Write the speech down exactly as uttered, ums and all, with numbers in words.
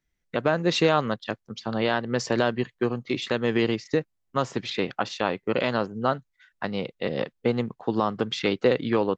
Ya ben de şeyi anlatacaktım sana. Yani mesela bir görüntü işleme verisi nasıl bir şey aşağı yukarı en azından hani e, benim kullandığım şeyde iyi olur.